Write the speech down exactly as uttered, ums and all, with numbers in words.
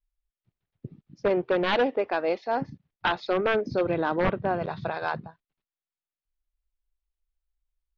centenares de cabezas asoman sobre la borda de la fragata.